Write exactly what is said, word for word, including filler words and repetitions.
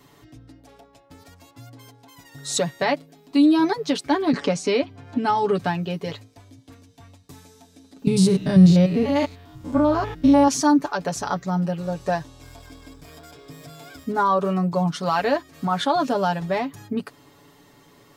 Söhbət dünyanın cırtdan ölkəsi Naurudan gedir. Yüz il öncəyə qədər buralar Hyasant adası adlandırılırdı. Naurunun qonşuları Marshall adaları və Mik